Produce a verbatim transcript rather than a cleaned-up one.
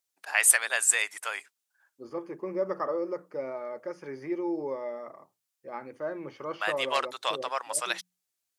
انت عايز تعملها ازاي دي طيب؟ بالضبط، يكون جايب لك عربية يقول لك كسر زيرو، يعني فاهم، مش ما رشّة دي ولا برضه تعتبر مصالح